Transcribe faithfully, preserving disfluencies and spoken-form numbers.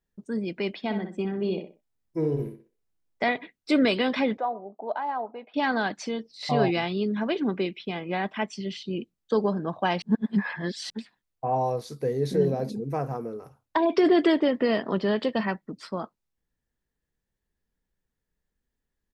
自己被骗的经历，嗯，但是就每个人开始装无辜，哎呀，我被骗了，其实是有哦原因的，他为什么被骗？原来他其实是做过很多坏事。哦，是等于是来嗯，惩罚他们了。哎，对对对对对，我觉得这个还不错。